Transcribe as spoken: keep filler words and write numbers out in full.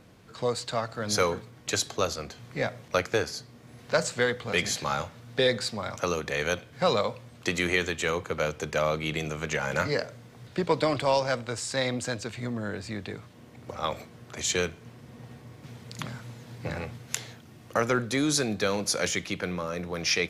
Close talker. And so, just pleasant. Yeah. Like this. That's very pleasant. Big smile. Big smile. Hello, David. Hello. Did you hear the joke about the dog eating the vagina? Yeah. People don't all have the same sense of humor as you do. Wow, they should. Yeah. Mm-hmm. Are there do's and don'ts I should keep in mind when shaking